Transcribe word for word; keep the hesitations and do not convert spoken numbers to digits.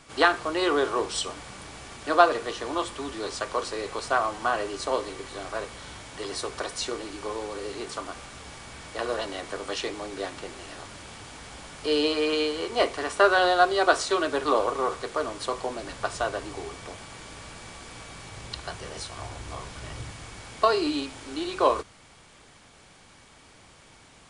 bianco, nero e rosso. Mio padre fece uno studio e si accorse che costava un mare di soldi, che bisogna fare delle sottrazioni di colore, insomma, e allora niente, lo facemmo in bianco e nero. E niente, era stata la mia passione per l'horror, che poi non so come mi è passata di colpo. Infatti adesso non, non lo credo. Poi mi ricordo